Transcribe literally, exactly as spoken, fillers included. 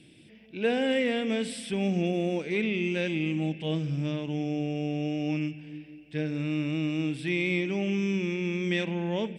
لا يمسه إلا المطهرون تنزيل من رب